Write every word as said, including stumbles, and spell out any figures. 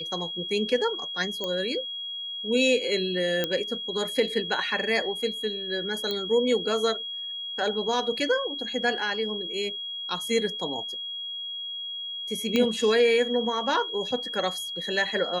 طماطمتين كده مقطعين صغيرين، وبقية الخضار فلفل بقى حراق وفلفل مثلا رومي وجزر في قلب بعضه كده، وتروحي دلقة عليهم الايه عصير الطماطم. تسيبيهم ماشي. شوية يغلوا مع بعض، وحطي كرفس بيخليها حلوة قوي